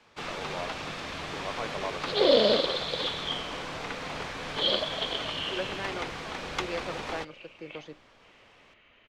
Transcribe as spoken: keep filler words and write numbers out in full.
Ollaan aika lailla. Kyllä se näin on. Syrjäsavutta ennustettiin tosi